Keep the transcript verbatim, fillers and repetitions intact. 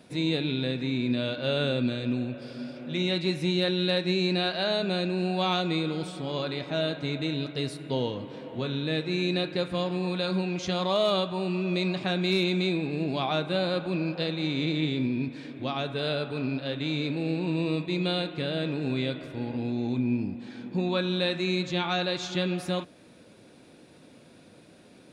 الذين آمنوا ليجزي الذين آمنوا وعملوا الصالحات بالقسط والذين كفروا لهم شراب من حميم وعذاب أليم وعذاب أليم بما كانوا يكفرون هو الذي جعل الشمس